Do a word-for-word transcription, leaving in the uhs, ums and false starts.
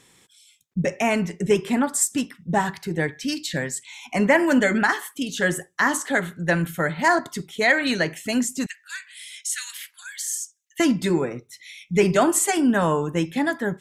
and they cannot speak back to their teachers. And then when their math teachers ask her them for help to carry like things to the car, so of course they do it. They don't say no. They cannot